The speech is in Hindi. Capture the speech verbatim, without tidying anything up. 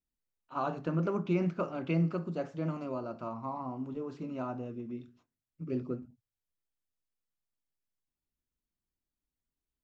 आज थे मतलब वो टेंथ का टेंथ का कुछ एक्सीडेंट होने वाला था। हाँ मुझे वो सीन याद है अभी भी। बिल्कुल।